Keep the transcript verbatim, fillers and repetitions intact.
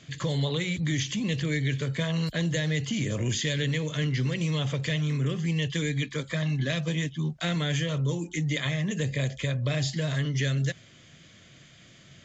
کۆمەڵی گشتی نەتەوە یەکگرتوەکان ئەندامەتیە ڕووسیا لە نێو ئەنجومەنی مافەکانی مرۆڤی نەتەوە یەکگرتوەکان لابەرێت و ئاماژە بەو ئیدعایانە دەکات کە باس لە ئەنجامدا